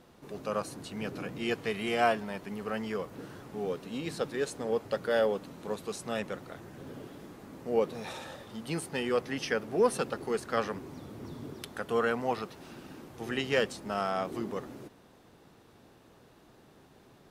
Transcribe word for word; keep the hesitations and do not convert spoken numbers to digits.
полтора сантиметра, и это реально, это не вранье. Вот. И, соответственно, вот такая вот просто снайперка. Вот. Единственное ее отличие от босса, такое, скажем, которое может повлиять на выбор